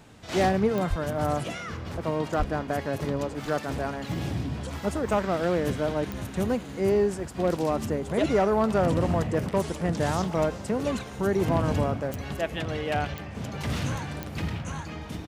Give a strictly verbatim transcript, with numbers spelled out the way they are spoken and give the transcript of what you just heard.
Yeah, and immediately went for uh, like a little drop down back air. I think it was a drop down down air. That's what we talked about earlier, is that like Toon Link is exploitable off stage. Maybe yep. the other ones are a little more difficult to pin down, but Toon Link's pretty vulnerable out there. Definitely, yeah.